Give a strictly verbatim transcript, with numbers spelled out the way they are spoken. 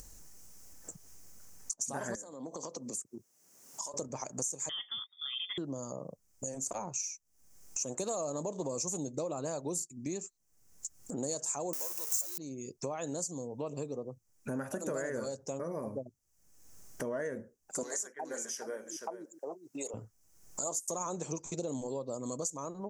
عارف مثلا انا ممكن خاطر بفلوس خاطر بح... بس الحاجه ما ما ينفعش. عشان كده انا برضو بشوف ان الدوله عليها جزء كبير ان هي تحاول برضو تخلي توعي الناس من موضوع الهجره ده. انا محتاج توعيه اه توعيه كويسه جدا للشباب الشباب انا بصراحه عندي حلول كتير للموضوع ده. انا ما بسمع عنه